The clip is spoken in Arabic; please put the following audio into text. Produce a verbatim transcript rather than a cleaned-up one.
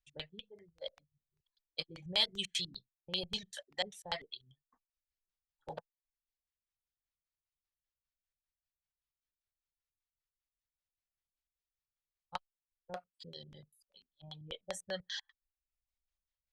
بجيب اللي دماغي فيه، هي دي الف... ده الفرق يعني. يعني بس